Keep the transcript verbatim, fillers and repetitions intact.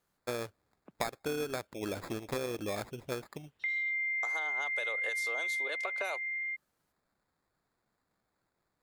uh, parte de la población que lo hace, ¿sabes cómo? Ajá, ajá, pero eso en su época